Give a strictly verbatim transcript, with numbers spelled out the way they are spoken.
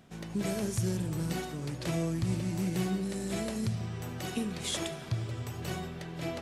نظر نبود آینه این عشق